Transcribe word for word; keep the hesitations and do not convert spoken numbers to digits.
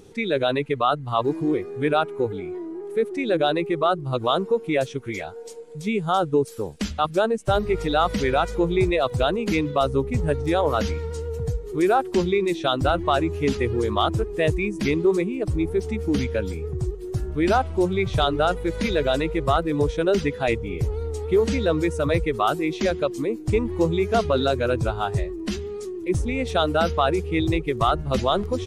पचास लगाने के बाद भावुक हुए विराट कोहली। पचास लगाने के बाद भगवान को किया शुक्रिया। जी हां दोस्तों, अफगानिस्तान के खिलाफ विराट कोहली ने अफगानी गेंदबाजों की धज्जियां उड़ा दी। विराट कोहली ने शानदार पारी खेलते हुए मात्र तैंतीस गेंदों में ही अपनी पचास पूरी कर ली। विराट कोहली शानदार पचास लगाने के बाद इमोशनल दिखाई दिए, क्योंकि लंबे समय के बाद एशिया कप में किंग कोहली का बल्ला गरज रहा है, इसलिए शानदार पारी खेलने के बाद भगवान को